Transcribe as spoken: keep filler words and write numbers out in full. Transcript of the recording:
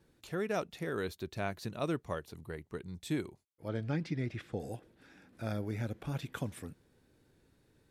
carried out terrorist attacks in other parts of Great Britain too. Well, in nineteen eighty-four, uh, we had a party conference